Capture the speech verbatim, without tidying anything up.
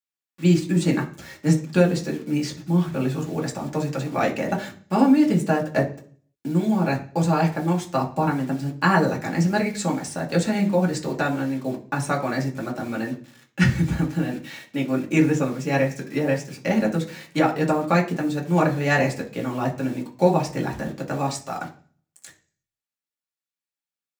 viisi ysinä. Ja sitten työllistymismahdollisuus uudestaan on tosi tosi vaikeaa. Mä vaan mietin sitä, että, että nuoret osaa ehkä nostaa paremmin tämmöisen älläkän, esimerkiksi somessa. Että jos heihin kohdistuu tämmöinen niin kuin S A K:n esittämä tämmöinen tämmöinen niin kuin irtisanomisjärjestysehdotus, ja jota on kaikki tämmöiset nuorisojärjestötkin on laittanut niin kuin kovasti lähtenyt tätä vastaan.